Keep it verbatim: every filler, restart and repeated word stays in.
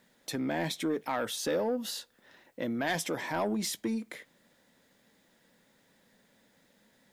to master it ourselves and master how we speak,